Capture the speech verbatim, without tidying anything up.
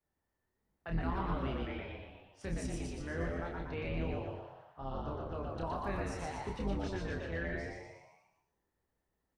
anomaly since he's married with McDaniel. Uh, the, the Dolphins had fifty-one percent of their carries